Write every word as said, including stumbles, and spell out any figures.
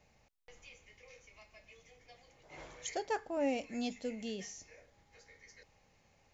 что такое не две гис